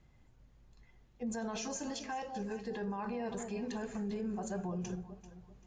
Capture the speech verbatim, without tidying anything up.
In seiner Schusseligkeit bewirkte der Magier das Gegenteil von dem, was er wollte.